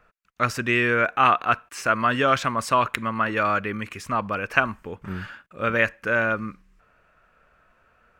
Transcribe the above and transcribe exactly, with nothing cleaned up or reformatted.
Alltså det är ju att så här, man gör samma saker men man gör det i mycket snabbare tempo. Mm. Och jag vet um,